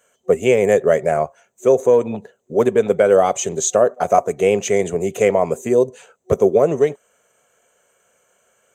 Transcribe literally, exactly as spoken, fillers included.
but he ain't it right now. Phil Foden would have been the better option to start. I thought the game changed when he came on the field, but the one ring